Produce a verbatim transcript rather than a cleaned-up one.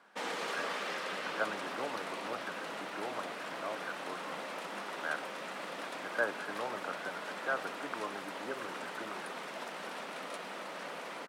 Така невідома і водночас відома як фінал для кожного смерть. Нехай феномен та сцена життя завжди було невід'ємною частиною